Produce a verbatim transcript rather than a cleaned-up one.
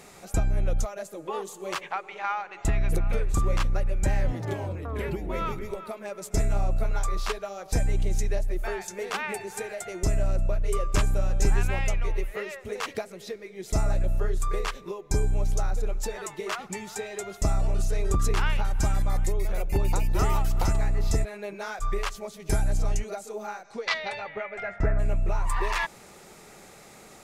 I stop in the car, that's the worst way. I be high out the chickens, the first way. Like the Maverick doing the dirty way. We, we gon' come have a spin off, come knock this shit off. Check, they can't see that's they first mate. Niggas say that they with us, but they against us. They just wanna come get their first plate. Got some shit make you slide like the first bitch. Lil' bro gon' slide, sit up to the gate. Knew you said it was five on the same with tape. High five my bros, man, the boys is great. I got this shit in the knot, bitch. Once you drop that song, you got so hot quick. I got brothers that spin in the block, bitch.